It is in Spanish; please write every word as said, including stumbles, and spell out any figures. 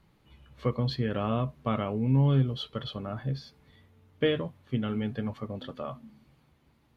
Fue considerada para uno de los personajes, pero finalmente no fue contratada.